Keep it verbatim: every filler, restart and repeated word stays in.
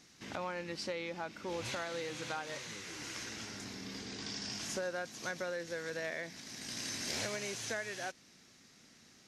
I wanted to show you how cool Charlie is about it. So that's my brother's over there. And when he started up